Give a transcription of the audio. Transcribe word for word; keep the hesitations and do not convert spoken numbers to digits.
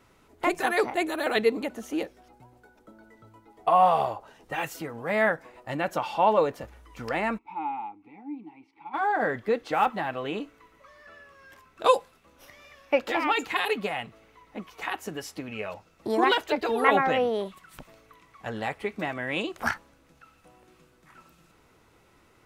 Take that okay. out, take that out. I didn't get to see it. Oh, that's your rare, and that's a holo. It's a Drampa. Very nice card. Good job, Natalie. Oh, hey, there's my cat again. And cat's in the studio. Who left the door memory. open? Electric memory.